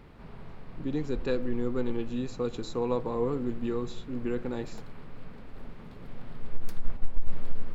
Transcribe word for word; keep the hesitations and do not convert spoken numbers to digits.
Buildings that tap renewable energy, such as solar power, will be also will be recognised.